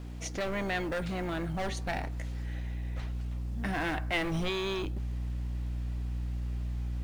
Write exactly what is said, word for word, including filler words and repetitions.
Still remember him on horseback, uh, and he